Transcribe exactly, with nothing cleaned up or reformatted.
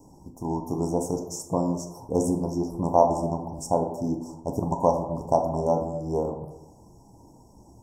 e tu, todas essas questões, as energias renováveis irão começar aqui a ter uma cota de mercado maior e a